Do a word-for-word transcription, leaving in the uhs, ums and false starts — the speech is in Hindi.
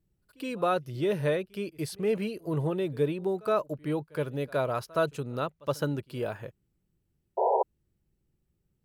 की बात ये है कि इसमें भी उन्होंने गरीबों का उपयोग करने का रास्ता चुनना पसंद किया है।